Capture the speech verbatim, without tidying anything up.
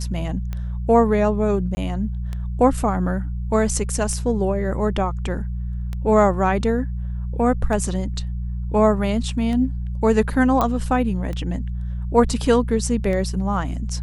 businessman, or railroad man, or farmer, or a successful lawyer or doctor, or a writer, or a president, or a ranchman, or the colonel of a fighting regiment, or to kill grizzly bears and lions.